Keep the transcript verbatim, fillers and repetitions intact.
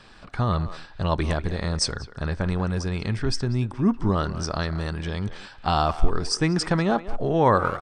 dot com, and I'll be happy to answer. And if anyone has any interest in the group runs I am managing uh, for things coming up, or